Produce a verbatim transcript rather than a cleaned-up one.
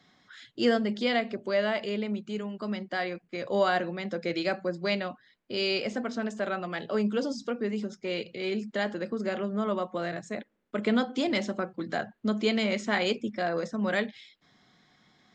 Y donde quiera que pueda él emitir un comentario que, o argumento que diga, pues bueno, eh, esta persona está errando mal, o incluso sus propios hijos que él trate de juzgarlos, no lo va a poder hacer, porque no tiene esa facultad, no tiene esa ética o esa moral